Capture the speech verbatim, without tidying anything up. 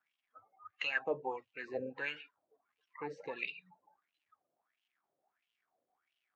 Clapperboard presenter Chris Kelly.